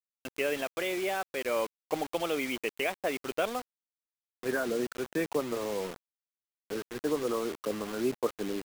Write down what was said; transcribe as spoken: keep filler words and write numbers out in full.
ansiedad en la previa, pero ¿cómo, cómo lo viviste? ¿Llegaste a disfrutarlo? Mira, lo disfruté cuando, lo disfruté cuando, lo, cuando me vi por televisión.